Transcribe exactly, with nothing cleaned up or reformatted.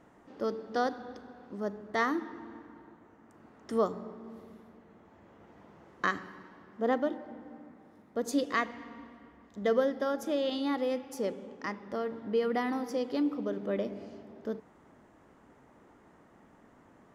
તો તત વત્તા ત્વ આ બરાબર. પછી આ ડબલ ત છે એ અહીંયા રહે જ છે. આ ત બેવડાણો છે કેમ ખબર પડે? તો